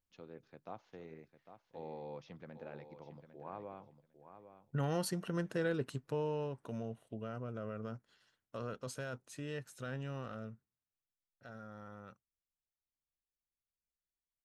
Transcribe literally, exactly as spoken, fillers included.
del Getafe o simplemente era el equipo como jugaba? No, simplemente era el equipo como jugaba, la verdad. O, o sea, sí extraño a, a-